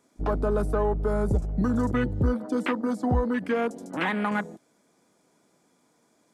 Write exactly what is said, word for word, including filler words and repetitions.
Batalha só pesa. Menino bem que perde, já sobre a sua amiguete.